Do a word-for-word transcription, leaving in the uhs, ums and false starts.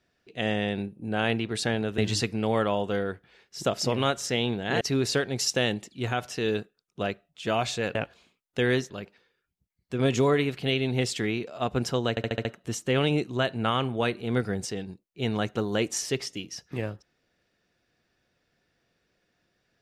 and ninety percent of they just ignored all their stuff. So yeah. I'm not saying that. Yeah. To a certain extent, you have to, like Josh said, yeah. there is like the majority of Canadian history up until like, like, like this, they only let non-white immigrants in, in like the late sixties. Yeah.